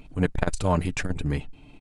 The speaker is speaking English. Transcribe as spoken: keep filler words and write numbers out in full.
When it passed on, he turned to me.